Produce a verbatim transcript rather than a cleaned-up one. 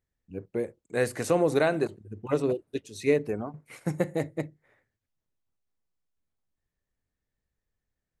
Depe- Es que somos grandes, por eso he hecho siete, ¿no?